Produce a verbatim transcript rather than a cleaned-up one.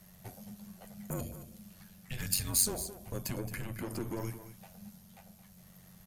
Oh ! il est innocent, interrompit le Plantagoret.